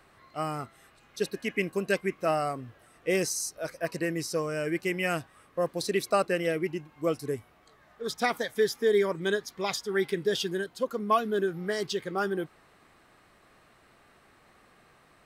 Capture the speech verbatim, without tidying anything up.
uh, just to keep in contact with um, A S Academy. So uh, we came here for a positive start, and yeah, we did well today. It was tough that first thirty odd minutes, blustery conditions, and it took a moment of magic, a moment of